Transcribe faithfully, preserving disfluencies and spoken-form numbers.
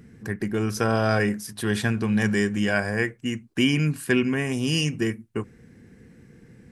critical सा एक situation तुमने दे दिया है कि तीन फिल्में ही देख